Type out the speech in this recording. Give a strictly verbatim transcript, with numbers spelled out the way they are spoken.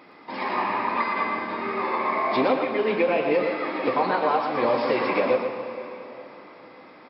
Do you know what would be a really good idea? If on that last one we all stayed together.